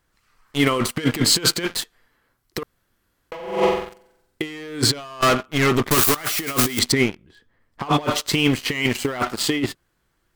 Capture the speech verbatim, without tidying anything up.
you know, it's been consistent. Is, uh, you know, the progression of these teams. How much teams change throughout the season.